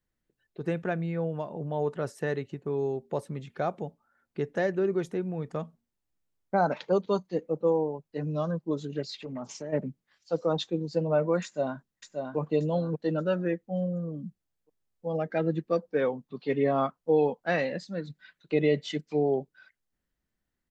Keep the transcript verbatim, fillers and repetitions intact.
Tu tem pra mim uma, uma outra série que tu possa me indicar, pô? Porque tá é doido, gostei muito, ó. Cara, eu tô, te- eu tô terminando, inclusive, de assistir uma série, só que eu acho que você não vai gostar, tá? Porque não tem nada a ver com, com La Casa de Papel. Tu queria. Ou, é, é isso mesmo. Tu queria, tipo,